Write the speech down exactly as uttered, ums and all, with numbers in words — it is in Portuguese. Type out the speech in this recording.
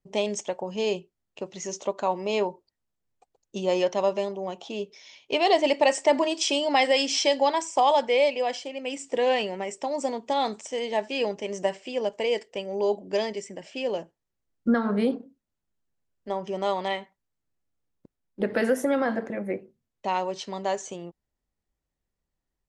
tênis pra correr, que eu preciso trocar o meu, e aí eu estava vendo um aqui, e beleza, ele parece até bonitinho, mas aí chegou na sola dele, eu achei ele meio estranho, mas estão usando tanto, você já viu um tênis da Fila preto, tem um logo grande assim da Fila? Não vi? Não viu não, né? Depois você me manda pra eu ver. Tá, eu vou te mandar assim.